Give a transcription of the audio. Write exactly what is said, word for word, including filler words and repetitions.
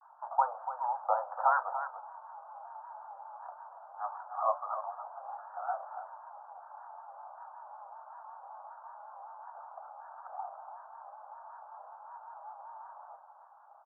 place inside the carbon.